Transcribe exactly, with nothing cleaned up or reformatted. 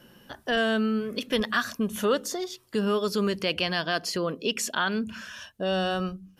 Ähm, ich bin achtundvierzig, gehöre somit der Generation X an. Ähm,